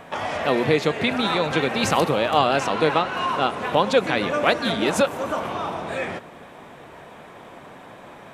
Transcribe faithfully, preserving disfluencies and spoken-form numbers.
那吴佩秋拼命用这个低扫腿啊来扫对方，那黄振凯也还以颜色。